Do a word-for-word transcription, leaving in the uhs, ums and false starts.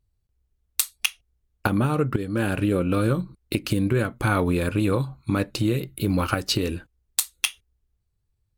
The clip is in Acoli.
Amaro dwe me aryo loyo i kin dwe apar wi aryo matye i mwaka acel.